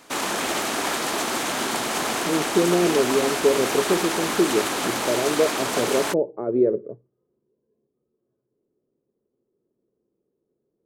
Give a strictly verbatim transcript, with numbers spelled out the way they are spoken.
Funciona mediante retroceso sencillo, disparando a cerrojo abierto.